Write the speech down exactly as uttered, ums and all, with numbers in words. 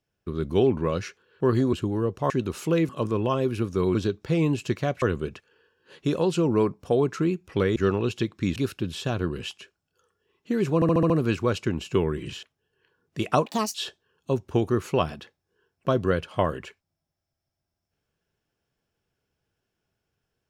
of the gold rush, where he was who were a part of the flavor of the lives of those at pains to capture part of it. He also wrote poetry, play, journalistic piece, gifted satirist. Here is one, one of his Western stories, The Outcasts of Poker Flat, by Bret Harte.